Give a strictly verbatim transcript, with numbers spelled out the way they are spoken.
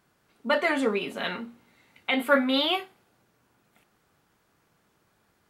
but there's a reason. And for me,